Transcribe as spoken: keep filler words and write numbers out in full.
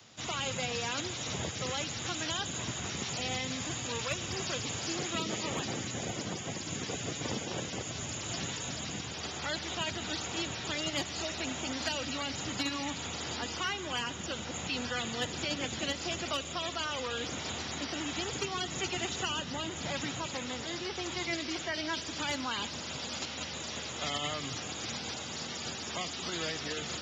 five A M The light's coming up, and we're waiting for the steam around the corner. Our photographer Steve Crane is scoping things out. He wants to do a time lapse of the steam drum lifting. It's going to take about twelve hours. And so he thinks he wants to get a shot once every couple minutes. Where do you think you're going to be setting up the time lapse? Um, possibly right here.